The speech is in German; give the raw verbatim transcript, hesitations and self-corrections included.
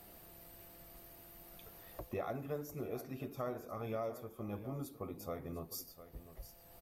Der angrenzende östliche Teil des Areals wird von der Bundespolizei genutzt.